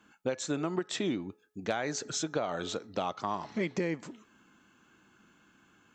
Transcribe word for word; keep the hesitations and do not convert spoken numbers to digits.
That's the number two, guys cigars dot com. Hey, Dave.